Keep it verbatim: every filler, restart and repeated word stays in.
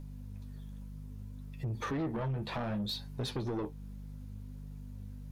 In pre-Roman times, this was the location